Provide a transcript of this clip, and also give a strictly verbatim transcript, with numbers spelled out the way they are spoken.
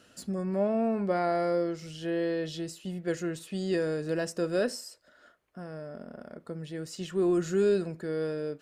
En ce moment, bah, j'ai j'ai suivi, bah, je suis euh, The Last of Us, euh, comme j'ai aussi joué au jeu, donc euh,